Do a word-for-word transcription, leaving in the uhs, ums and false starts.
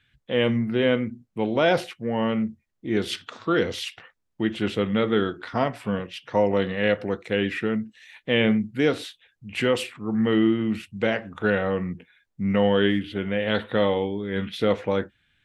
And then the last one is CRISP, which is another conference calling application. And this just removes background noise and echo and stuff like